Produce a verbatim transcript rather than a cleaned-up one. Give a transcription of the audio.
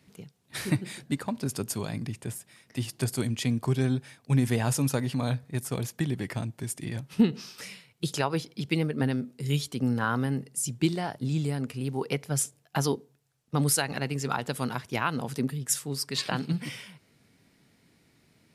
dir. Wie kommt es dazu eigentlich, dass, dich, dass du im Jane Goodall-Universum, sage ich mal, jetzt so als Billy bekannt bist eher? Ich glaube, ich, ich bin ja mit meinem richtigen Namen Sibylla Lilian Glebow etwas, also man muss sagen, allerdings im Alter von acht Jahren auf dem Kriegsfuß gestanden.